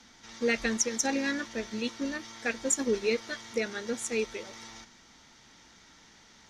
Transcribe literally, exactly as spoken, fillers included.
La canción salió en la película "Cartas a Julieta" de Amanda Seyfried.